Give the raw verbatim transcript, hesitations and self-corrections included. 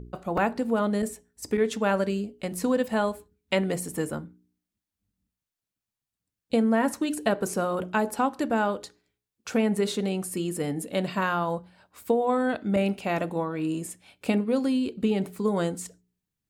of proactive wellness, spirituality, intuitive health, and mysticism. In last week's episode, I talked about transitioning seasons and how four main categories can really be influenced